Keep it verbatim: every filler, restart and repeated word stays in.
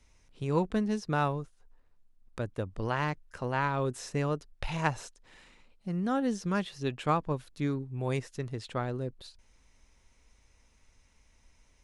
He opened his mouth, but the black cloud sailed past, and not as much as a drop of dew moistened his dry lips.